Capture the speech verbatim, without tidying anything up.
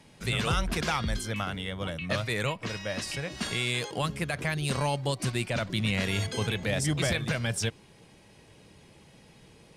Vero. Ma anche da mezze maniche, volendo. È eh. vero. Potrebbe essere. E, o anche da cani robot dei carabinieri. Potrebbe essere. Più belli. Sempre a mezze